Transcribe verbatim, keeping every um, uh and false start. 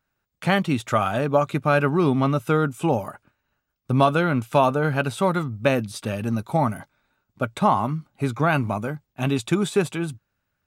Canty's tribe occupied a room on the third floor. The mother and father had a sort of bedstead in the corner, but Tom, his grandmother, and his two sisters